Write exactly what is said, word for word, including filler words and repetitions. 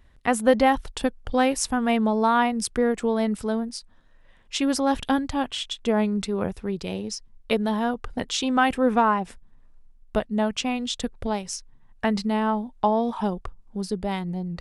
As the death took place from a malign spiritual influence, she was left untouched during two or three days, in the hope that she might revive. But no change took place, and now all hope was abandoned.